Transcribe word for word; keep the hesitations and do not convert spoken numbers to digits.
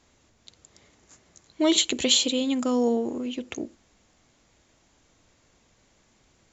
мультики про сиреноголового ютуб